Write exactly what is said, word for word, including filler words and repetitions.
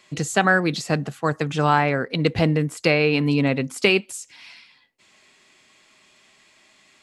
into summer. We just had the fourth of July or Independence Day in the United States.